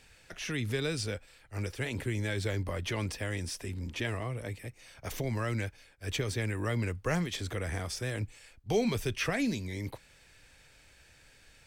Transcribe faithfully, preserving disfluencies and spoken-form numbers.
Luxury villas are under threat, including those owned by John Terry and Stephen Gerrard. Okay, a former owner, uh, Chelsea owner Roman Abramovich, has got a house there, and Bournemouth are training in